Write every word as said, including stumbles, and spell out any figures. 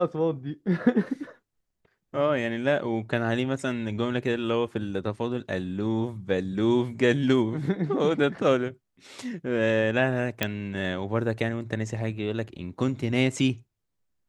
اصوات دي. اه يعني لا، وكان عليه مثلا جملة كده اللي هو في التفاضل: ألوف بلوف جلوف. هو ده الطالب. آه، لا لا كان، وبرضك يعني وانت ناسي حاجة يقولك: إن كنت ناسي